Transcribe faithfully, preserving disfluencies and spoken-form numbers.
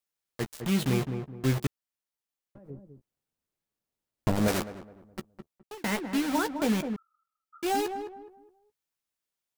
Excuse me, we've decided. Do you want them?